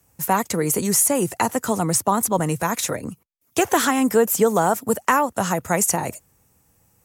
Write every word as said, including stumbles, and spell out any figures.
Factories that use safe, ethical, and responsible manufacturing. Get the high-end goods you'll love without the high price tag.